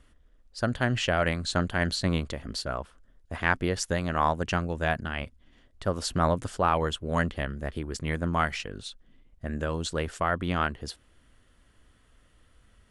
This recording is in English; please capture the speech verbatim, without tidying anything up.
sometimes shouting, sometimes singing to himself, the happiest thing in all the jungle that night, till the smell of the flowers warned him that he was near the marshes, and those lay far beyond his